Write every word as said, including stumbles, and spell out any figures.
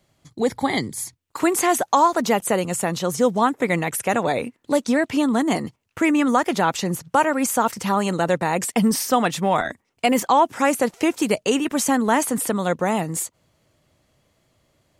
with Quince. Quince has all the jet-setting essentials you'll want for your next getaway, like European linen, premium luggage options, buttery soft Italian leather bags, and so much more. And is all priced at fifty to eighty percent less than similar brands.